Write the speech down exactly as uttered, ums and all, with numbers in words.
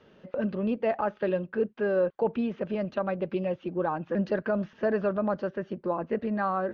întrunite astfel încât copiii să fie în cea mai deplină siguranță. Încercăm să rezolvăm această situație prin a